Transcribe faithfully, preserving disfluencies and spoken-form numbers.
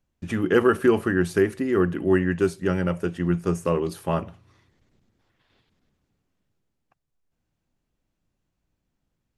Did you ever feel for your safety, or d- were you just young enough that you would just thought it was fun?